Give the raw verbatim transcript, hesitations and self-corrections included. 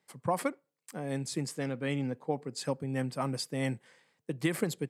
for profit. And since then, I've been in the corporates helping them to understand the difference between